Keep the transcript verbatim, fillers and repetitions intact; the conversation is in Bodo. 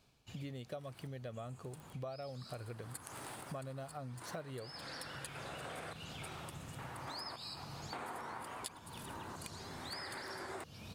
दिनै कामाक्षी मेडामा आंखौ बा राउन्ड खारहोदों मानोना आं सारियाव